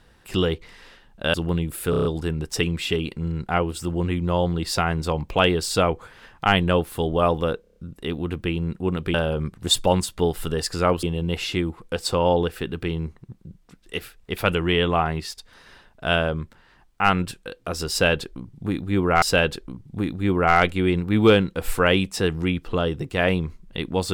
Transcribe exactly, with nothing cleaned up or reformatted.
Kelly uh, the one who filled in the team sheet, and I was the one who normally signs on players, so I know full well that it would have been wouldn't have been um, responsible for this, because I wasn't an issue at all if it had been if if I'd have realised. Um, and as I said, we we were said we we were arguing. We weren't afraid to replay the game. It wasn't.